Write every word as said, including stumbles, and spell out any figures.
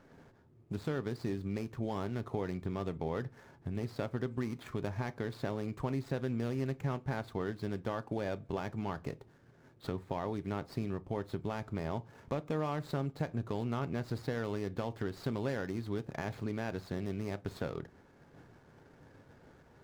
The service is Mate one, according to Motherboard, and they suffered a breach with a hacker selling twenty-seven million account passwords in a dark web black market. So far, we've not seen reports of blackmail, but there are some technical, not necessarily adulterous similarities with Ashley Madison in the episode.